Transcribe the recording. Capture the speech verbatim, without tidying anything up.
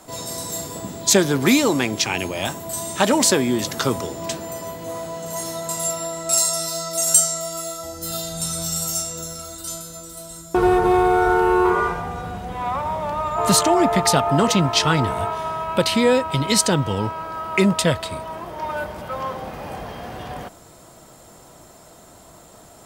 So the real Ming Chinaware had also used cobalt. The story picks up not in China, but here in Istanbul, in Turkey.